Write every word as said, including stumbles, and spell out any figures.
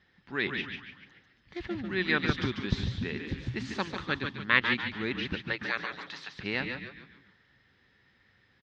Bridge. Never really understood this bit. Is this some kind of magic bridge that makes animals disappear?